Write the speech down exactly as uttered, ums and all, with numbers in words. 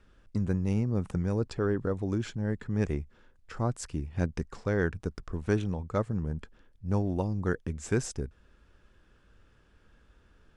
In the name of the Military Revolutionary Committee, Trotsky had declared that the provisional government no longer existed.